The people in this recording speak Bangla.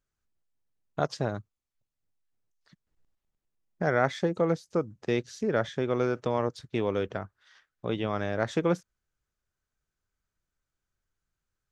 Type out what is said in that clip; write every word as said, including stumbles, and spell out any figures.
আচ্ছা। হ্যাঁ, রাজশাহী কলেজ তো দেখছি। রাজশাহী কলেজে তোমার হচ্ছে কি বলো এটা, ওই যে মানে রাজশাহী কলেজ